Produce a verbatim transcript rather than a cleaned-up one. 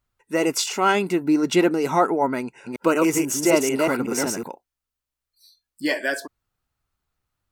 that it's trying to be legitimately heartwarming, but is instead incredibly cynical. Yeah, that's